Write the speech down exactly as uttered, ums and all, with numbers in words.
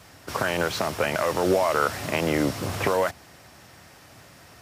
crane or something over water and you throw a